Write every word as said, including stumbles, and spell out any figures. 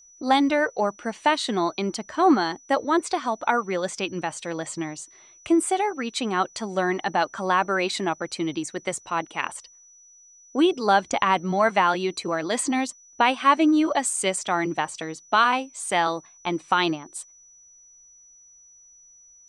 lender, or professional in Tacoma that wants to help our real estate investor listeners, consider reaching out to learn about collaboration opportunities with this podcast. We'd love to add more value to our listeners by having you assist our investors buy, sell, and finance.